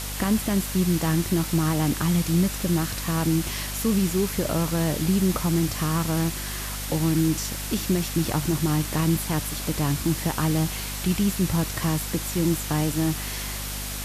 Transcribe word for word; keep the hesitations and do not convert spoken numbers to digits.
Ganz, ganz lieben Dank nochmal an alle, die mitgemacht haben, sowieso für eure lieben Kommentare. Und ich möchte mich auch nochmal ganz herzlich bedanken für alle, die diesen Podcast bzw.